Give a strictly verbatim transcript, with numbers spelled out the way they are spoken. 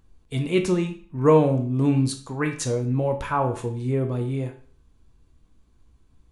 In Italy, Rome looms greater and more powerful year by year.